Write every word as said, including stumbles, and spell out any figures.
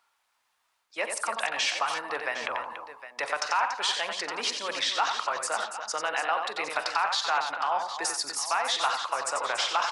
Jetzt kommt eine spannende Wendung. Der Vertrag beschränkte nicht nur die Schlachtkreuzer, sondern erlaubte den Vertragsstaaten auch, bis zu zwei Schlachtkreuzer oder Schlacht